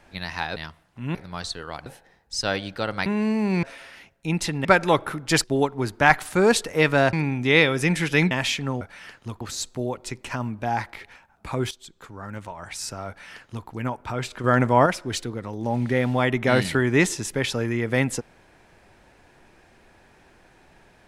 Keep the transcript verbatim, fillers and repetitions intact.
you're going to have now. Mm. The most of it right. So you got to make... Mm. Internet. But look, just sport was back first ever. Mm, yeah, it was interesting. National local sport to come back post-coronavirus. So, look, we're not post-coronavirus. We've still got a long damn way to go mm. through this, especially the events